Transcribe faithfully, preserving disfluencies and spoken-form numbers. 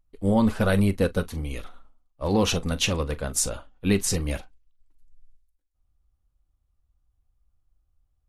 Он хранит этот мир. Ложь от начала до конца. Лицемер.